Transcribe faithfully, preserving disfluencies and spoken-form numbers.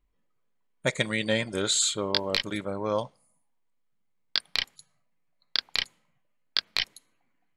I can rename this, so I believe I will.